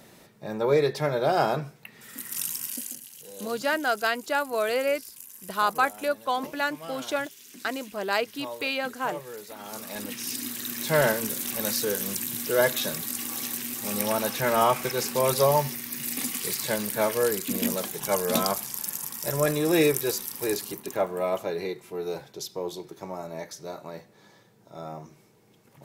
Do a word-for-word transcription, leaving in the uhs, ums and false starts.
And the way to turn it on. म्हज्या नगांच्या वळेरेंत धा बाटल्यो कॉम्प्लान पोषण आनी भलायकी पेय घाल. Turned in a certain direction. When you want to turn off the disposal, just turn the cover. You can even lift the cover off. And when you leave, just please keep the cover off. I'd hate for the disposal to come on accidentally. Um,